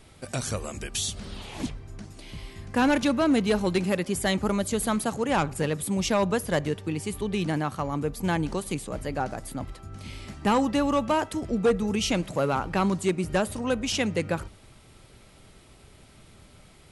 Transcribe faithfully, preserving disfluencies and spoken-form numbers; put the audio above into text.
ახალ ამბებს. გამარჯობა, მედია ჰოლდინგ ჰერეთის საინფორმაციო სამსახური აგრძელებს მუშაობას რადიო თბილისის სტუდიიდან ახალ ამბებს ნანიკო სისვაძე გაგაცნობთ. დაუდევრობა თუ უბედური შემთხვევა, გამოძიების დასრულების შემდეგ